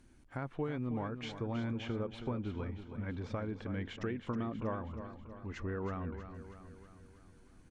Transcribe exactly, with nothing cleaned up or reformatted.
Halfway in the march, the land showed up splendidly, and I decided to make straight for Mount Darwin, which we are rounding.